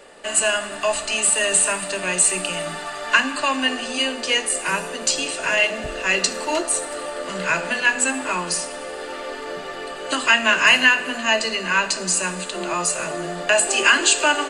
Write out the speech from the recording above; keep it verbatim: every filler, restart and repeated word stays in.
Auf diese sanfte Weise gehen. Ankommen hier und jetzt, atme tief ein, halte kurz und atme langsam aus. Noch einmal einatmen, halte den Atem sanft und ausatmen. Lass die Anspannung